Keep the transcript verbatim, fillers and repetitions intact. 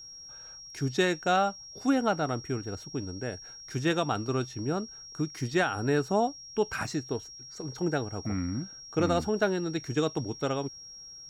규제가 후행하다라는 표현을 제가 쓰고 있는데 규제가 만들어지면 그 규제 안에서 또 다시 또 성장을 하고 음. 그러다가 음. 성장했는데 규제가 또 못 따라가면